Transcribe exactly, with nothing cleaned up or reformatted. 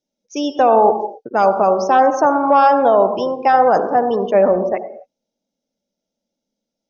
知道流浮山深灣路邊間雲吞麵最好食